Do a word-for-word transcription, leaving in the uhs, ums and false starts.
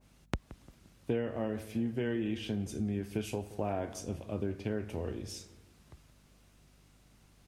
There are a few variations in the official flags of other territories.